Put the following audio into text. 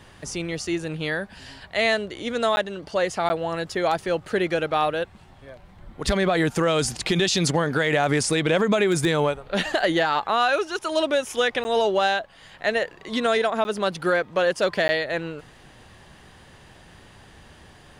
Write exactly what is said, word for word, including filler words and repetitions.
Senior season here, and even though I didn't place how I wanted to, I feel pretty good about it. Yeah. Well, tell me about your throws. The conditions weren't great, obviously, but everybody was dealing with them. yeah, uh, it was just a little bit slick and a little wet, and it, you know, you don't have as much grip, but it's okay. And